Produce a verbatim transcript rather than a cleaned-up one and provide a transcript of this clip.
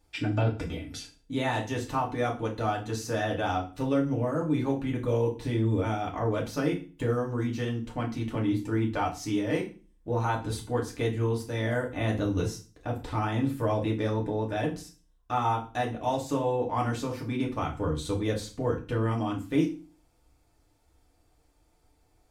about the games. Yeah, just topping up what Don just said. Uh, to learn more, we hope you to go to uh, our website, Durham Region twenty twenty-three dot c a. We'll have the sports schedules there and a list of times for all the available events. Uh, and also on our social media platforms. So we have Sport Durham on Facebook.